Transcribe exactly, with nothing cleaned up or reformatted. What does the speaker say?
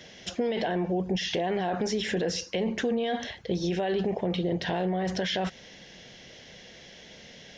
mit einem roten Stern haben sich für das Endturnier der jeweiligen Kontinentalmeisterschaft